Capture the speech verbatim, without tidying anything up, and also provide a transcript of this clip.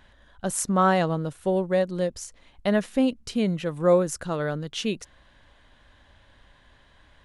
a smile on the full red lips, and a faint tinge of rose color on the cheeks.